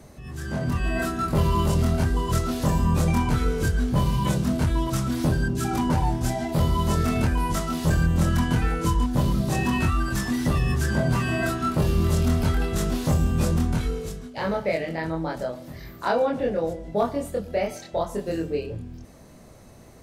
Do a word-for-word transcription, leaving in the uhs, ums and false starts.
I'm a parent, I'm a mother. I want to know what is the best possible way